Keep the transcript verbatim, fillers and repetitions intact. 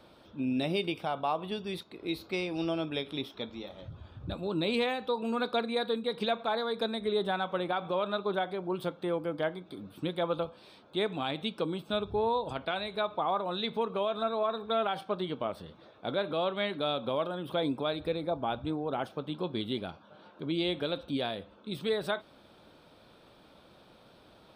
नहीं दिखा, बावजूद इसके, इसके उन्होंने ब्लैक लिस्ट कर दिया है। वो नहीं है तो उन्होंने कर दिया तो इनके खिलाफ कार्रवाई करने के लिए जाना पड़ेगा। आप गवर्नर को जाके बोल सकते हो कि क्या कि इसमें क्या बताओ कि माहिती कमिश्नर को हटाने का पावर ओनली फॉर गवर्नर और राष्ट्रपति के पास है। अगर गवर्नमेंट गवर्नर उसका इंक्वायरी करेगा, बाद में वो राष्ट्रपति को भेजेगा कि भाई ये गलत किया है, तो इसमें ऐसा